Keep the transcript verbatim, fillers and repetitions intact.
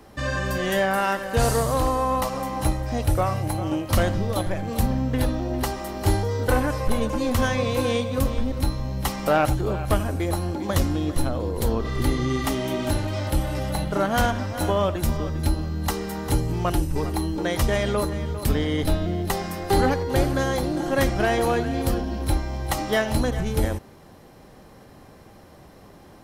อยากจะร้องให้กล้องไปทั่วแผ่นดินรักที่ที่ให้ยุพิษตราบชั่วฟ้าดินไม่มีเท่าทีรักบริสุทธิ์มันผุดในใจล้นเกลียรักในในใครใครไว้ยังไม่เทียม